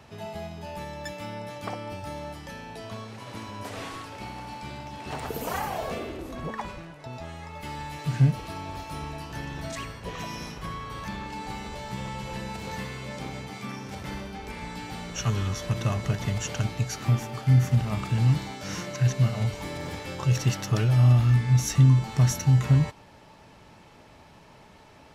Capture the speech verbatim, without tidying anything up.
Mhm. Schade, dass man da bei dem Stand nichts kaufen kann von der Arena. Da hätte man auch richtig toll äh, was hinbasteln können.